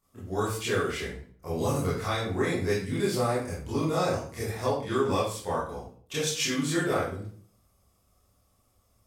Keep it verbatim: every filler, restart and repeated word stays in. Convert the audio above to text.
Worth cherishing. A one-of-a-kind ring that you design at Blue Nile can help your love sparkle. Just choose your diamond.